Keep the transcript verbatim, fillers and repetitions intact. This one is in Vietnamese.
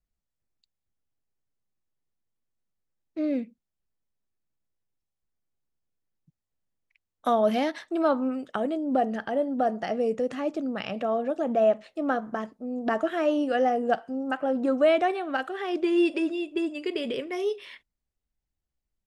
Ừm. Ồ, thế á? Nhưng mà, ừm, ở Ninh Bình hả? Ở Ninh Bình tại vì tôi thấy trên mạng, trời ơi, rất là đẹp, nhưng mà bà, ừm, bà có hay, gọi là, gặp mặc là dù quê đó nhưng mà bà có hay đi đi đi đi những cái địa điểm đấy